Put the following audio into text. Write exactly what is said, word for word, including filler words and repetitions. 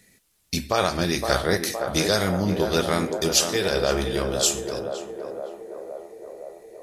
Ipar-amerikarrek Bigarren Mundu Gerran euskera erabili omen zuten.